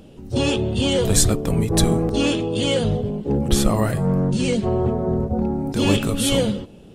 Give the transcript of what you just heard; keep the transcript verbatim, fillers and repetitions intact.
Yeah, yeah. They slept on me too. Yeah, yeah. But it's alright. Yeah. They'll wake up soon.